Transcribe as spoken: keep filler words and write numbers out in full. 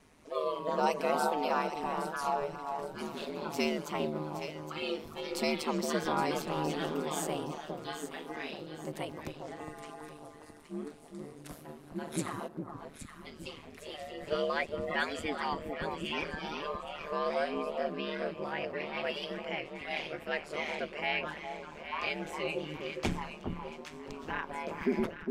The light goes from the iPad to the table. Two Thomas's eyes open the scene. The table. The light bounces off the hand, follows the beam of light replacing the peg, reflects off the peg into that.